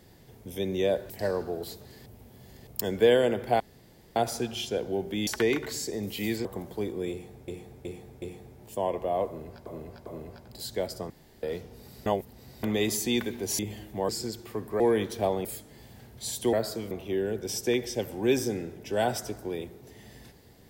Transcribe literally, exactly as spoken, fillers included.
vignette parables. And there in a passage that will be stakes in Jesus completely thought about and, and, and discussed on today. Now, one may see that the more this is storytelling story here. The stakes have risen drastically.